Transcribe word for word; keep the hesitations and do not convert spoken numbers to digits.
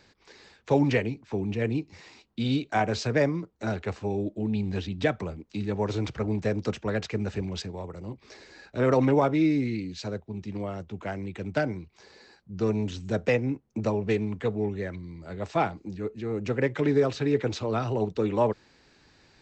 Fou un geni, fou un geni, i ara sabem eh, que fou un indesitjable. I llavors ens preguntem tots plegats què hem de fer amb la seva obra, no? A veure, el meu avi s'ha de continuar tocant i cantant. Doncs depèn del vent que vulguem agafar. Jo, jo, jo crec que l'ideal seria cancel·lar l'autor i l'obra.